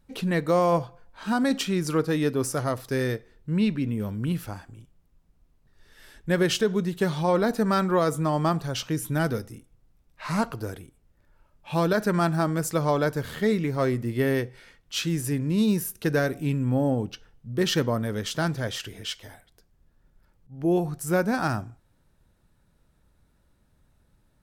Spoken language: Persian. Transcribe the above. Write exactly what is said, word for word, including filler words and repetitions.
یک نگاه همه چیز رو تا یه دو سه هفته میبینی و میفهمی. نوشته بودی که حالت من رو از نامم تشخیص ندادی. حق داری. حالت من هم مثل حالت خیلی های دیگه چیزی نیست که در این موج بشه با نوشتن تشریحش کرد. بهت زده ام.